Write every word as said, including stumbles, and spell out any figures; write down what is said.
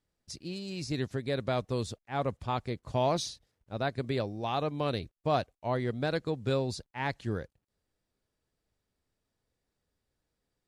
It's easy to forget about those out-of-pocket costs. Now, that could be a lot of money, but are your medical bills accurate?